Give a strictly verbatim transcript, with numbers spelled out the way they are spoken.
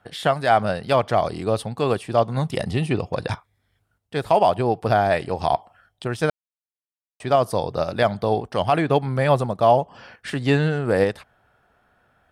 商家们要找一个从各个渠道都能点进去的货架，这个淘宝就不太友好，就是现在渠道走的量都转化率都没有这么高，是因为